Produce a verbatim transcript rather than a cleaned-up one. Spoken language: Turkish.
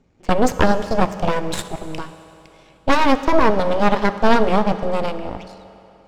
Temiz bağımsız etkilenmiş durumda. Yani tam anlamıyla rahatlayamıyor ve dinlenemiyoruz.